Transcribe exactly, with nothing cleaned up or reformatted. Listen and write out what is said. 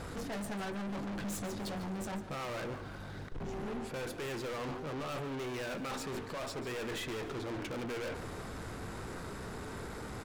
Okay, so I'm going to put my Christmas pyjamas on. Alright. First beers are on. I'm not having the uh, massive glass of beer this year because I'm trying to be a bit